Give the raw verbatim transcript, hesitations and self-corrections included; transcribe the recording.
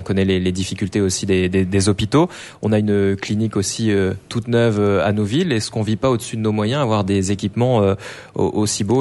On connaît les, les difficultés aussi des, des, des hôpitaux. On a une clinique aussi euh, toute neuve euh, à Nouville. Est-ce qu'on vit pas au-dessus de nos moyens, avoir des équipements euh, aussi beaux?